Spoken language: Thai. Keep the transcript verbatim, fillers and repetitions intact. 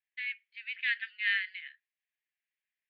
ในชีวิตการทำงานเนี่ย